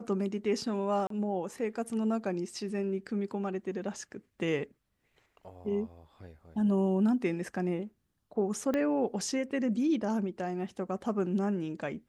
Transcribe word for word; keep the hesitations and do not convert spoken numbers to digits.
とメディテーションはもう生活の中に自然に組み込まれてるらしくって、ああ、で、はいはい。あの、なんていうんですかね、こう、それを教えてるリーダーみたいな人が多分何人かい